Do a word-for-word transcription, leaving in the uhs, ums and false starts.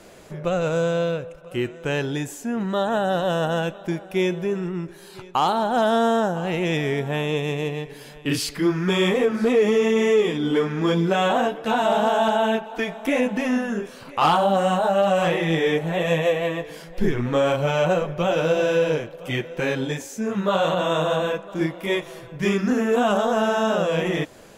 बात के तलिस्मात के दिन आए हैं, इश्क में मेल मुलाकात के दिन आए हैं, फिर मोहब्बत के तलिस्मात के दिन आए।